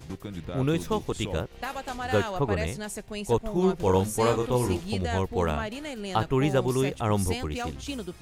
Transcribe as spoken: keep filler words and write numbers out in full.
ঊনৈছশ শতিকাত দক্ষগণে কঠোৰ পৰম্পৰাগত ৰূপসমূহৰ পৰা আঁতৰি যাবলৈ আৰম্ভ কৰিছিল।